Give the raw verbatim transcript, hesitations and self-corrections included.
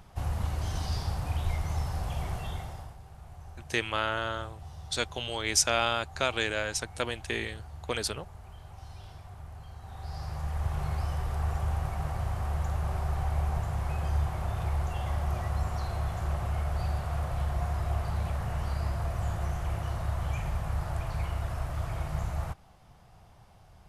El tema, o sea, como esa carrera exactamente con eso, ¿no?